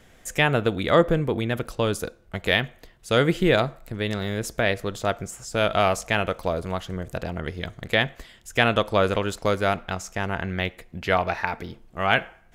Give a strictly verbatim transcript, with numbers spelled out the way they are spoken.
scanner that we opened, but we never closed it, okay? So over here, conveniently in this space, we'll just type in uh, scanner.close, and we'll actually move that down over here, okay? Scanner.close, it'll just close out our scanner and make Java happy, all right?